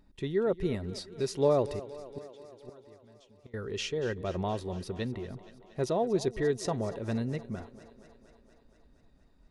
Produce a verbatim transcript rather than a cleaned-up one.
To Europeans, this loyalty, which is worthy of mention here, is shared by the Muslims of India, has always appeared somewhat of an enigma.